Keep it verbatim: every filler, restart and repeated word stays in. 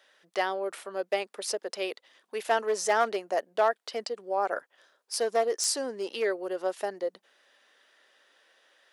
Downward from a bank precipitate, we found resounding that dark-tinted water, so that it soon the ear would have offended.